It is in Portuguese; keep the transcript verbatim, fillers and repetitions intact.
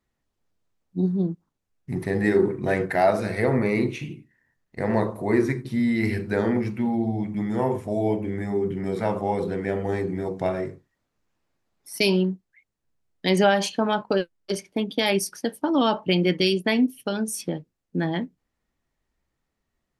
Uhum. entendeu? Lá em casa, realmente é uma coisa que herdamos do, do meu avô, do meu, dos meus avós, da minha mãe, do meu pai. Sim, mas eu acho que é uma coisa que tem que, é isso que você falou, aprender desde a infância, né?